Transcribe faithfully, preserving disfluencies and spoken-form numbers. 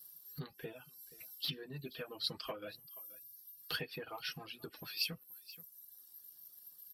Mon père, qui venait de perdre son travail, préféra changer de profession.